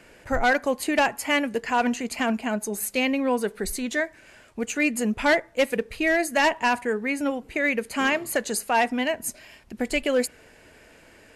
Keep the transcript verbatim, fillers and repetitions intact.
per Article two point ten of the Coventry Town Council's Standing Rules of Procedure, which reads in part, if it appears that after a reasonable period of time, such as five minutes, the particular